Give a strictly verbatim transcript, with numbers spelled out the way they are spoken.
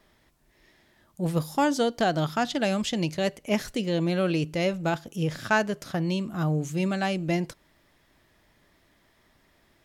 ובכל זאת, ההדרכה של היום שנקראת איך תגרמי לו להתאהב בך, היא אחד התכנים האהובים עליי בין